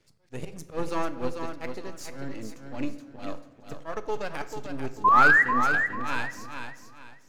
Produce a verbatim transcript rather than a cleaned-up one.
The Higgs boson was detected at CERN in twenty twelve. It's a particle that has to do with why things like mass